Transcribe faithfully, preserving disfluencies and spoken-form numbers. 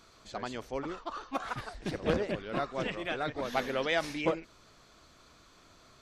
Tamaño folio. ¿Se puede? Folio, el A cuatro, el A cuatro. Para que lo vean bien.